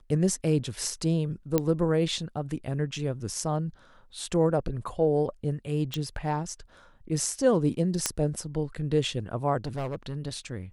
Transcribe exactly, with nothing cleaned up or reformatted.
In this age of steam, the liberation of the energy of the sun, stored up in coal in ages past, is still the indispensable condition of our developed industry.